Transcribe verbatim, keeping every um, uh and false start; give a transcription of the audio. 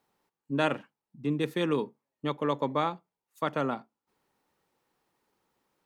Ndar, Dinde Felo, Nyokoloko Ba, Fatala.